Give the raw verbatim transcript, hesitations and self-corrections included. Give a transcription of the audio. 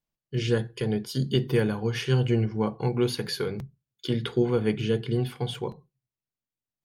Jacques Canetti était à la recherche d'une voix anglo-saxonne, qu'il trouve avec Jacqueline François.